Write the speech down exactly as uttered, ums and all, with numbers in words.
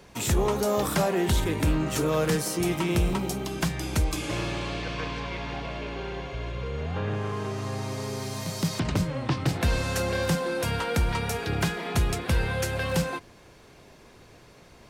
شد آخرش که اینجا رسیدیم.